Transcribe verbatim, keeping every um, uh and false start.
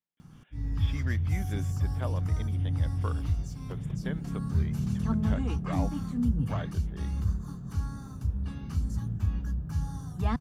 She refuses to tell him anything at first, ostensibly to protect Ralph's privacy.